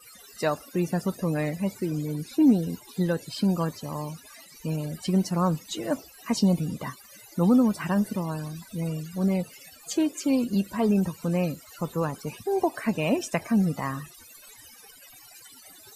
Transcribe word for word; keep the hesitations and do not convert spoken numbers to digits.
직접 의사소통을 할 수 있는 힘이 길러지신 거죠. 예, 지금처럼 쭉 하시면 됩니다. 너무너무 자랑스러워요. 네, 오늘 칠칠이팔 님 덕분에 저도 아주 행복하게 시작합니다.